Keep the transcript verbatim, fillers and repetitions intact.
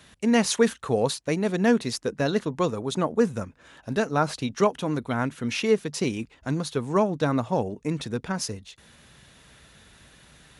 In their swift course, they never noticed that their little brother was not with them, and at last he dropped on the ground from sheer fatigue and must have rolled down the hole into the passage.